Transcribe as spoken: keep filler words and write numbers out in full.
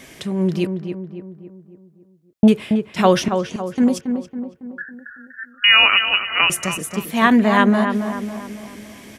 Die, die, die tauschen mich. Das ist die Fernwärme.